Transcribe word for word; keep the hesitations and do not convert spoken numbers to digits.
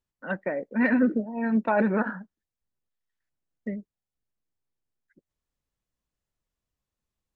Ok, é um parva. Sim.